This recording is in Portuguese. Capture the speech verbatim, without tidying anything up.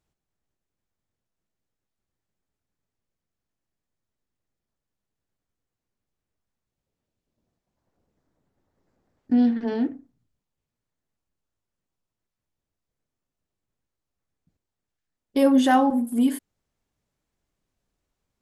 Uhum. Eu já ouvi